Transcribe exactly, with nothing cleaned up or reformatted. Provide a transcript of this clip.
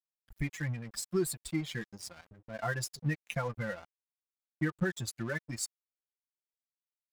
featuring an exclusive t-shirt design by artist Nick Calavera. Your purchase directly